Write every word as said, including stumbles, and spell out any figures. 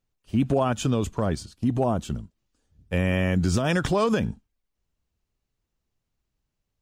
Keep watching those prices. Keep watching them. And designer clothing.